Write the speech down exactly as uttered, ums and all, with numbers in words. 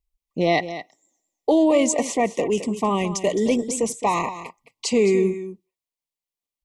Yeah. yeah. Always a thread that we can find that links us back to